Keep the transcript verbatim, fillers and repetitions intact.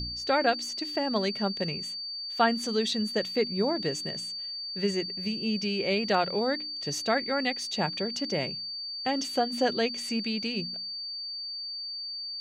startups to family companies. Find solutions that fit your business. Visit V E D A dot org to start your next chapter today. And Sunset Lake C B D.